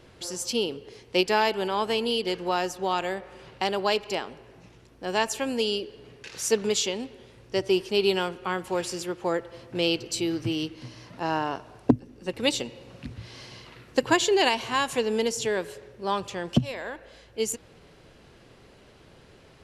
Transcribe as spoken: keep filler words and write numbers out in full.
team. They died when all they needed was water and a wipe down. Now that's from the submission that the Canadian Armed Forces report made to the, uh, the Commission. The question that I have for the Minister of Long-Term Care is